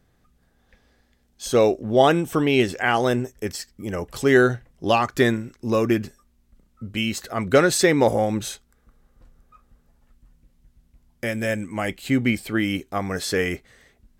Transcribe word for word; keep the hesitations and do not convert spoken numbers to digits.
So one for me is Allen. It's, you know, clear, locked in, loaded beast. I'm going to say Mahomes. And then my Q B three, I'm going to say